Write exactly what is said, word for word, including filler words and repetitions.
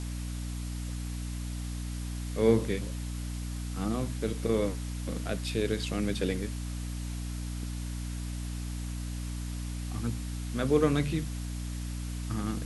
Okay. हाँ फिर तो अच्छे रेस्टोरेंट में चलेंगे। हाँ मैं बोल रहा हूँ ना कि हाँ